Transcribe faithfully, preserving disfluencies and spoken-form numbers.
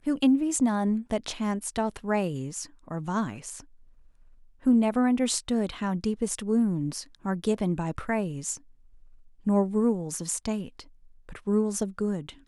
who envies none that chance doth raise or vice, who never understood how deepest wounds are given by praise, nor rules of state, but rules of good.